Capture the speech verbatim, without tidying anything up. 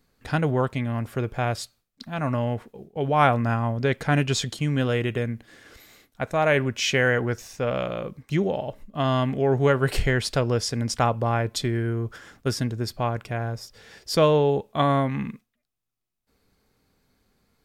kind of working on for the past, I don't know, a while now. They kind of just accumulated, and I thought I would share it with uh, you all, um, or whoever cares to listen and stop by to listen to this podcast. So, um,